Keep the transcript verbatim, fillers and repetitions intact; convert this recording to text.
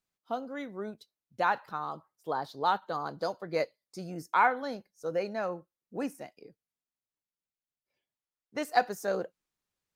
hungryroot.com slash locked on. Don't forget to use our link so they know we sent you. This episode